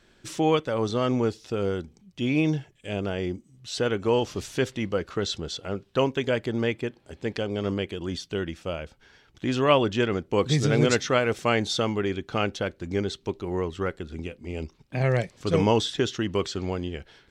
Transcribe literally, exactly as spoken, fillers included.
Fourth, I was on with uh, Dean, and I set a goal for fifty by Christmas. I don't think I can make it. I think I'm going to make at least thirty-five. But these are all legitimate books, these and I'm going to try to find somebody to contact the Guinness Book of World Records and get me in. All right. For so, the most history books in one year.